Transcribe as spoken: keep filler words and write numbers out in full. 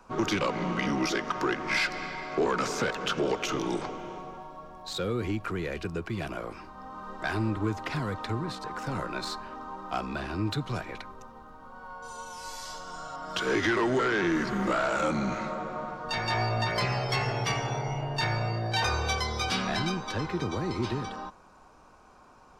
Put in a music bridge, or an effect or two. So he created the piano, and with characteristic thoroughness, a man to play it. Take it away, man. And take it away he did.